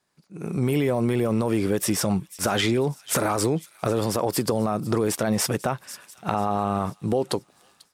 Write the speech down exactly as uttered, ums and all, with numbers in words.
milión, milión nových vecí som zažil zrazu a zrazu som sa ocitol na druhej strane sveta a bol to